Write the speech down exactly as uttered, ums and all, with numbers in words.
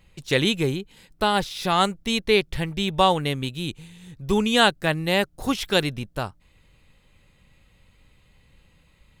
चली गेई तां शांति ते ठंडी ब्हाऊ ने मिगी दुनिया कन्नै खुश करी दित्ता।